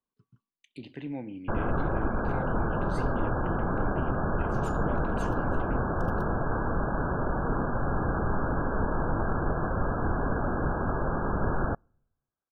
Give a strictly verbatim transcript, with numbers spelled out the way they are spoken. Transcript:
Il primo ominide aveva un cranio molto simile a quello di un bambino e fu scoperto in Sudafrica.